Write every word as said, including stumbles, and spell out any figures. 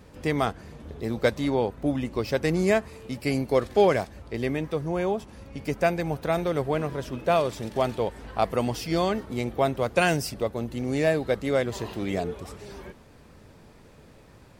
Tema educativo público ya tenía y que incorpora elementos nuevos y que están demostrando los buenos resultados en cuanto a promoción y en cuanto a tránsito, a continuidad educativa de los estudiantes.